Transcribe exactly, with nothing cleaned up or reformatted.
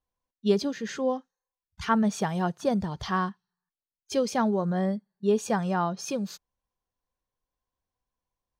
也就是说，他们想要见到他，就像我们也想要幸福。